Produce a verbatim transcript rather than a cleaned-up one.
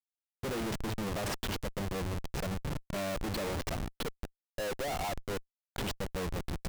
której jesteśmy wraz z Krzysztofem Wojewódzicem udziałowcami. Ja, a ty Krzysztof Wojewódzicem.